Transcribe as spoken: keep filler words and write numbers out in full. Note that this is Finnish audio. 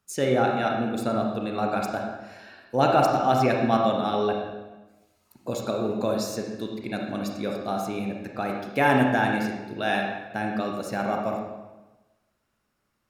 se ja, ja niin kuin sanottu, niin lakasta, lakasta asiat maton alle, koska ulkoiset tutkinnat monesti johtaa siihen, että kaikki käännetään ja sitten tulee tämän kaltaisia raportteja